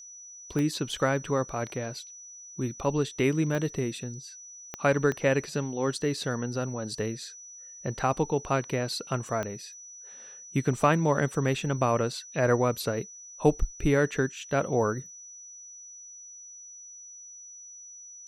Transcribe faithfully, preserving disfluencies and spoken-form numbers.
Please subscribe to our podcast. We publish daily meditations, Heidelberg Catechism Lord's Day sermons on Wednesdays, and topical podcasts on Fridays. You can find more information about us at our website, hope p r church dot org.